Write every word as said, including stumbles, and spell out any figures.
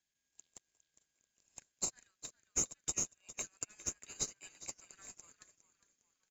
салют купи пельмени килограмм говядины или килограмм вареных